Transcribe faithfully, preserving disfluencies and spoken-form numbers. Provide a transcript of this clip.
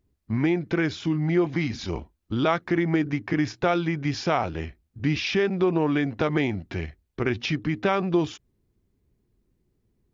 mentre sul mio viso lacrime di cristalli di sale discendono lentamente, precipitando su